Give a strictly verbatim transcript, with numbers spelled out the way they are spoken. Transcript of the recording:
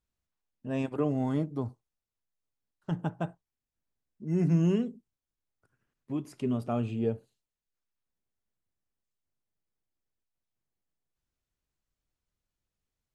Lembro muito. Uhum. Putz, que nostalgia.